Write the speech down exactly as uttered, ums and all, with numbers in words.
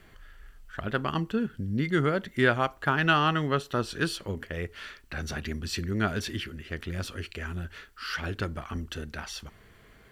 Schalterbeamte? Nie gehört? Ihr habt keine Ahnung, was das ist? Okay, dann seid ihr ein bisschen jünger als ich und ich erkläre es euch gerne. Schalterbeamte, das war